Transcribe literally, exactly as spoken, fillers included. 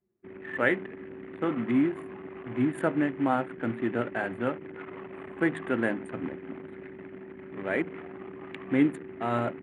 right? So these these subnet masks consider as a fixed length subnet mask, right? Means uh,